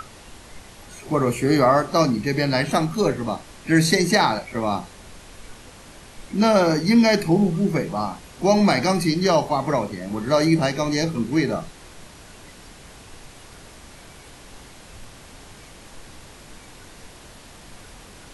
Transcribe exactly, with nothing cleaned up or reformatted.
或者学员到你这边来上课是吧？这是线下的是吧？那应该投入不菲吧？光买钢琴就要花不少钱，我知道一台钢琴很贵的。